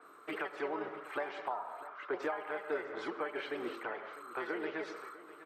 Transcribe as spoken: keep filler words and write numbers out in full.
Applikation Flashpower. Spezialkräfte Supergeschwindigkeit. Persönliches